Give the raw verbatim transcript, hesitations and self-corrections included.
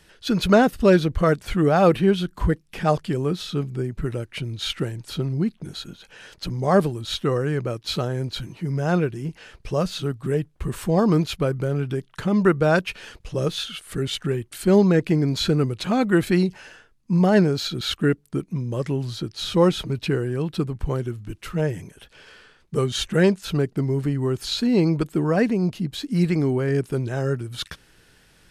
Since math plays a part throughout, here's a quick calculus of the production's strengths and weaknesses. It's a marvelous story about science and humanity, plus a great performance by Benedict Cumberbatch, plus first-rate filmmaking and cinematography, minus a script that muddles its source material to the point of betraying it. Those strengths make the movie worth seeing, but the writing keeps eating away at the narrative's